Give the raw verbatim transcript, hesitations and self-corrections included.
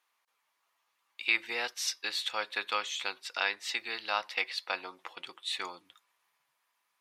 Evertz ist heute Deutschlands einzige Latex-Ballon-Produktion.